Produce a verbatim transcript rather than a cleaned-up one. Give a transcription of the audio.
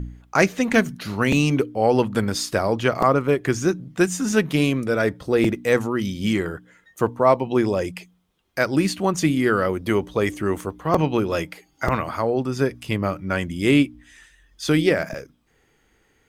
I think I've drained all of the nostalgia out of it because th- this is a game that I played every year for probably like at least once a year. I would do a playthrough for probably like, I don't know, how old is it? Came out in ninety-eight. So yeah,